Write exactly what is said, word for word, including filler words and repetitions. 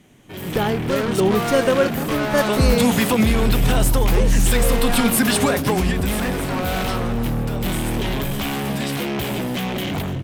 Driver लोणच्या जवळ थांबतात ते. Du wie von mir und du passt doch. Singst Autotune ziemlich wack, Bro.